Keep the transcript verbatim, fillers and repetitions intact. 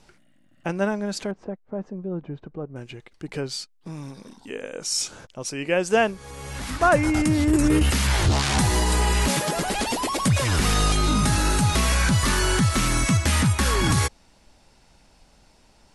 And then I'm going to start sacrificing villagers to blood magic, because, mm, yes. I'll see you guys then. Bye!